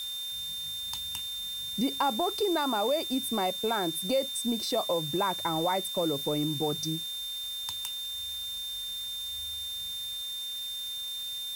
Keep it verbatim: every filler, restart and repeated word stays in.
the aboki nama wey eat my plant get mixture of black and white colour for im body.